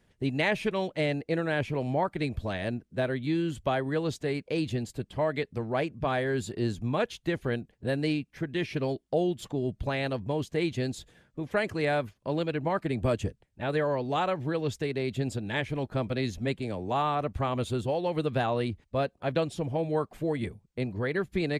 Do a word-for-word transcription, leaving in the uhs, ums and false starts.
the national and international marketing plan that are used by real estate agents to target the right buyers is much different than the traditional old school plan of most agents who frankly have a limited marketing budget. Now, there are a lot of real estate agents and national companies making a lot of promises all over the valley, but I've done some homework for you. In Greater Phoenix,